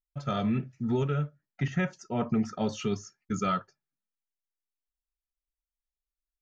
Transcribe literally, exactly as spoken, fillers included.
haben, wurde "Geschäftsordnungsausschuss" gesagt.